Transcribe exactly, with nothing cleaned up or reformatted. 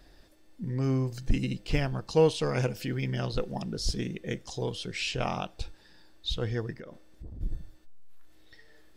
move the camera closer. I had a few emails that wanted to see a closer shot. So here we go.